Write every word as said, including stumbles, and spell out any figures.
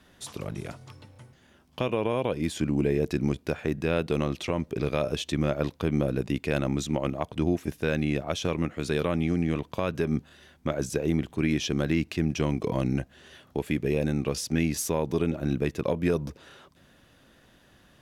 أستراليا. قرر رئيس الولايات المتحدة دونالد ترامب إلغاء اجتماع القمة الذي كان مزمع عقده في الثاني عشر من حزيران يونيو القادم مع الزعيم الكوري الشمالي كيم جونغ أون. وفي بيان رسمي صادر عن البيت الأبيض